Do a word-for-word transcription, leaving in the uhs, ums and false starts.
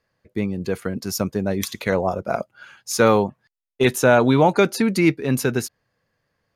being indifferent is something that I used to care a lot about. So it's uh, we won't go too deep into this